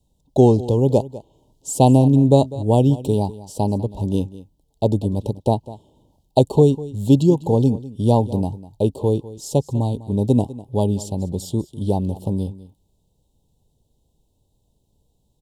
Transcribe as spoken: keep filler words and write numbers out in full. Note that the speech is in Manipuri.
ꯀꯣꯜ ꯇꯧꯔꯒ ꯁꯥꯟꯅꯅꯤꯡꯕ ꯋꯥꯔꯤ ꯀꯌꯥ ꯁꯥꯟꯅꯕ ꯐꯪꯉꯦ꯫ ꯑꯗꯨꯒꯤ ꯃꯊꯛꯇ ꯑꯩꯈꯣꯏ ꯚꯤꯗꯤꯑꯣ ꯀꯣꯂꯤꯡ ꯌꯥꯎꯗꯅ ꯑꯩꯈꯣꯏ ꯁꯛ ꯃꯥꯏ ꯎꯅꯗꯅ ꯋꯥꯔꯤ ꯁꯥꯟꯅꯕꯁꯨ ꯌꯥꯝꯅ ꯐꯪꯉꯦ꯫